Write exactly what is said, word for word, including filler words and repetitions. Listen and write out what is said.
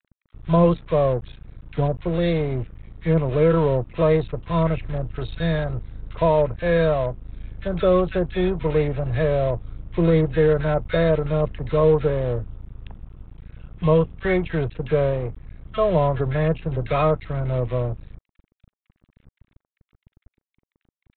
Most folks don't believe in a literal place of punishment for sin called hell, and those that do believe in hell believe they are not bad enough to go there. Most preachers today no longer mention the doctrine of a